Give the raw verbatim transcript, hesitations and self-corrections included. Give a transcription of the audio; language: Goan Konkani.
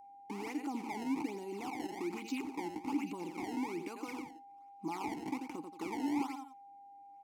टियर कंपनी शेणयल्या ओपिडीची अर्थीक भरपाई मेळटकच मात ठक्कड जालें ना.